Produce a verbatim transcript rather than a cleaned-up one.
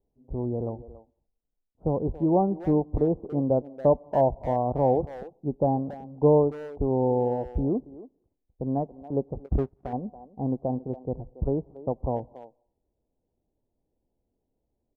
to yellow. So if you want to place in the top of uh, rows, you can go to view, the next click place pen, and you can click here place top row.